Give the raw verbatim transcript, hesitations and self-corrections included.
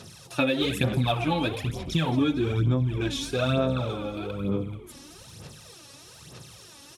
travailler et faire ton argent, on va te critiquer en mode euh, non mais lâche ça. Euh...